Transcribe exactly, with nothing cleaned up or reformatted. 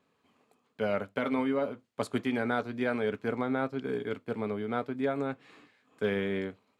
per, per naujų, paskutinę metų dieną ir pirmą, metų, ir pirmą naujų metų dieną. Tai